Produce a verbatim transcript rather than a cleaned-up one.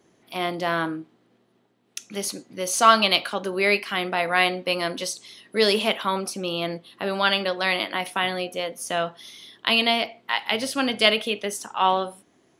And um, this this song in it called The Weary Kind by Ryan Bingham just really hit home to me, and I've been wanting to learn it, and I finally did. So I'm gonna, I just want to dedicate this to all of